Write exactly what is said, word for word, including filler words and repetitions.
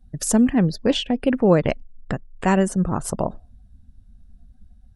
I've sometimes wished I could avoid it, but that is impossible.